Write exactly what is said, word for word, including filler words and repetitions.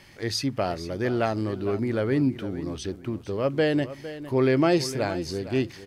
e si parla dell'anno duemilaventuno, se tutto va bene, con le maestranze che